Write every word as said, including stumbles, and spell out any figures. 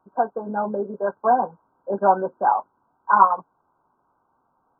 because they know maybe their friend is on the show. Um,